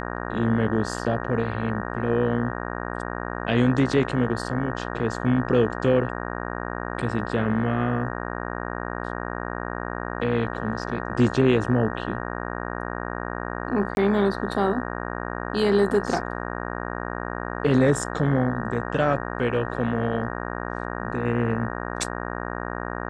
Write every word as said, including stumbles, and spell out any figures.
Y me gusta, por ejemplo, hay un D J que me gusta mucho, que es como un productor, que se llama, eh, ¿cómo es que? D J Smokey. Ok, no lo he escuchado. Y él es de trap. Él es como de trap, pero como de...